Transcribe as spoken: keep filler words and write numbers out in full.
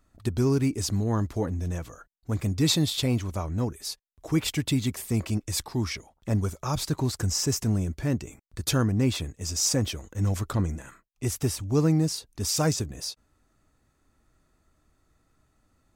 Debility is more important than ever. When conditions change without notice, quick strategic thinking is crucial. And with obstacles consistently impending, determination is essential in overcoming them. It's this willingness, decisiveness,